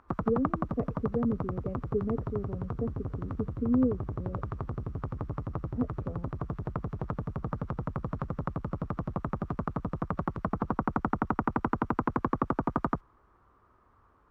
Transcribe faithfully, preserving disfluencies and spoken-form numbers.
The only effective remedy against inexorable necessity is to yield to it. Petrarch.